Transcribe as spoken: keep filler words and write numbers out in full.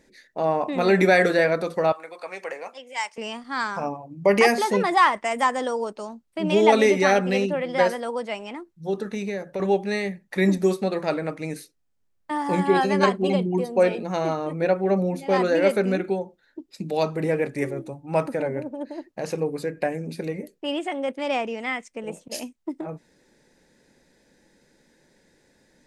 मतलब हम्म। डिवाइड हो जाएगा तो थोड़ा अपने को कम ही पड़ेगा। एग्जैक्टली exactly, हाँ। हाँ बट और यार प्लस सुन, मजा आता है ज्यादा लोग हो तो, फिर मेरी वो वाले लगेज यार उठाने के लिए भी नहीं, थोड़े ज्यादा बेस्ट, लोग हो जाएंगे ना। वो तो ठीक है पर वो अपने क्रिंज दोस्त मत उठा लेना प्लीज। उनकी वजह हाँ, से मैं मेरा बात नहीं पूरा करती मूड उनसे। स्पॉइल, हाँ मेरा पूरा मूड मैं स्पॉइल बात हो नहीं जाएगा फिर करती। मेरे को। बहुत बढ़िया करती है फिर तो मत कर अगर ऐसे लोगों से टाइम से लेके। तेरी संगत में रह रही हूँ ना आजकल, तो इसलिए। अब